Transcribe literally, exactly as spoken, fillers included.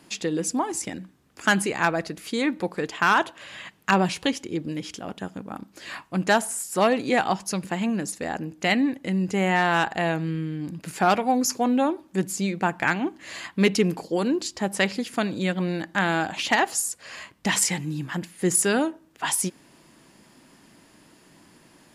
stilles Mäuschen. Franzi arbeitet viel, buckelt hart, aber spricht eben nicht laut darüber. Und das soll ihr auch zum Verhängnis werden, denn in der ähm, Beförderungsrunde wird sie übergangen mit dem Grund tatsächlich von ihren äh, Chefs, dass ja niemand wisse, was sie